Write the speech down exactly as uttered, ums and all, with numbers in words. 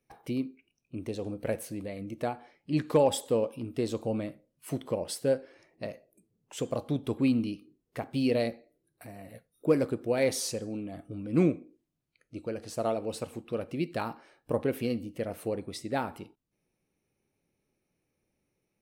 inteso come prezzo di vendita, il costo inteso come food cost, eh, soprattutto quindi capire eh, quello che può essere un, un menù di quella che sarà la vostra futura attività, proprio al fine di tirar fuori questi dati.